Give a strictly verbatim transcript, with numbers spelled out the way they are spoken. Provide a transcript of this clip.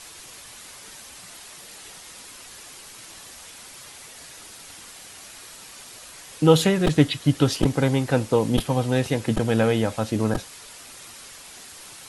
No sé, desde chiquito siempre me encantó. Mis papás me decían que yo me la veía fácil una vez.